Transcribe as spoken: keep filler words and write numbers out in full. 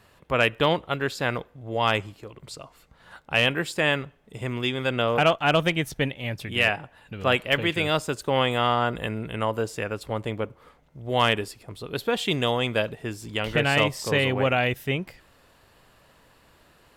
but I don't understand why he killed himself. I understand him leaving the note. I don't. I don't think it's been answered yeah. yet. Yeah, like everything else that's going on and, and all this. Yeah, that's one thing. But why does he kill himself? Especially knowing that his younger Can self goes away. Can I say what I think?